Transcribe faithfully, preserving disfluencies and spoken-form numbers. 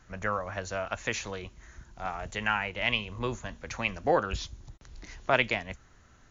Maduro has uh, officially uh, denied any movement between the borders. But again, if